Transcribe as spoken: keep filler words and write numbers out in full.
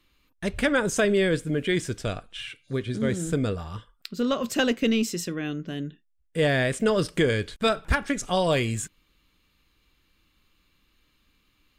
It came out the same year as the Medusa Touch, which is very mm. similar. There's a lot of telekinesis around then. Yeah, it's not as good. But Patrick's eyes...